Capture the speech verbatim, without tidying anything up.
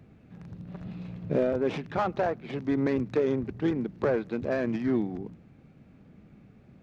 Uh, there should contact should be maintained between the President and you.